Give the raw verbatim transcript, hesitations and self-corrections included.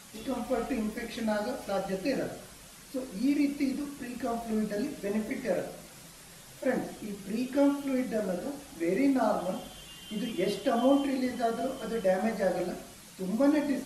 Discomfort infection ಆಗೋ ಸಾಧ್ಯತೆ ಇರುತ್ತೆ. ಸೊ ಈ ರೀತಿ ಇದು ಪ್ರೀಕಮ್ ಫ್ಲೂಯಿಡ್ ಅಲ್ಲಿ ಬೆನಿಫಿಟ್ ಇರುತ್ತೆ. ಫ್ರೆಂಡ್ಸ್, ಈ ಪ್ರೀಕಮ್ ಫ್ಲೂಯಿಡ್ ಅನ್ನೋದು ವೆರಿ ನಾರ್ಮಲ್. ಇದು ಎಷ್ಟು ಅಮೌಂಟ್ ರಿಲೀಸ್ ಆದರೂ ಅದು ಡ್ಯಾಮೇಜ್ ಆಗಲ್ಲ. ತುಂಬಾನೇ